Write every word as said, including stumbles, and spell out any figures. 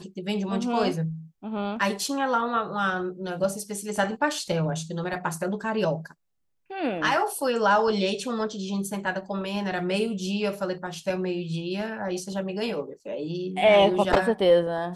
que vende um monte de Uhum, coisa. uhum. Aí tinha lá uma, uma- um negócio especializado em pastel, acho que o nome era Pastel do Carioca. Hum, Aí eu fui lá, olhei, tinha um monte de gente sentada comendo, era meio-dia, eu falei pastel meio-dia, aí você já me ganhou, meu filho. Aí, aí é, eu com toda já, certeza.